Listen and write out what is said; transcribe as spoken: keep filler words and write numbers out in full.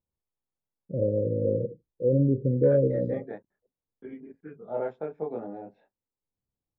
Ee, Onun dışında Evet, yani kesinlikle. Pürüzsüz araçlar çok önemli. Evet.